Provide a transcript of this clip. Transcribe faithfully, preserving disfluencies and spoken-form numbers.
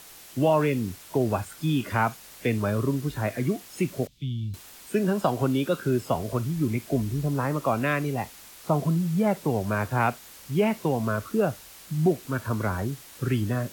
วอร์เรน โกวาสกี้ครับเป็นวัยรุ่นผู้ชายอายุสิบหกปีซึ่งทั้งสองคนนี้ก็คือสองคนที่อยู่ในกลุ่มที่ทำร้ายมาก่อนหน้านี่แหละสองคนนี้แยกตัวออกมาครับแยกตัวออกมาเพื่อบุกมาทำร้ายรีน่า